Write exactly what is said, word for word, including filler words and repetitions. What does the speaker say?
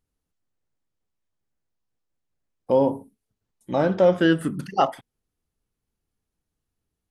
اه، ما انت في, في بتلعب.